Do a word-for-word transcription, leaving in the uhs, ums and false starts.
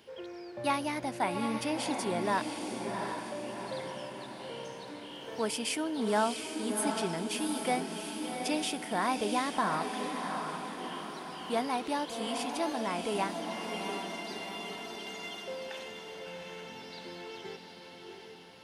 丫丫的反应真是绝了。我是淑女哟，一次只能吃一根，真是可爱的鸭宝。原来标题是这么来的呀。